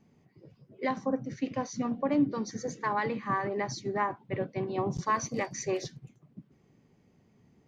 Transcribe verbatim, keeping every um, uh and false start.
La fortificación por entonces estaba alejada de la ciudad, pero tenía un fácil acceso.